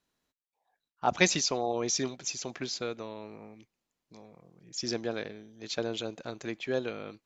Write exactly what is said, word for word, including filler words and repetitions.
Après, s'ils sont, et s'ils s'ils sont plus euh, dans, dans- s'ils aiment bien les, les challenges int- intellectuels, euh,